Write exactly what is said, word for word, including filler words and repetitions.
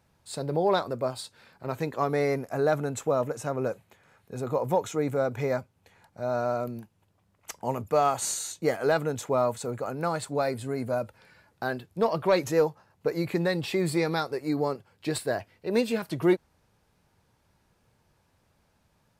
Send them all out on the bus, and I think I'm in eleven and twelve. Let's have a look. There's I've got a Vox Reverb here um, on a bus. Yeah, eleven and twelve. So we've got a nice Waves reverb, and not a great deal, but you can then choose the amount that you want just there. It means you have to group.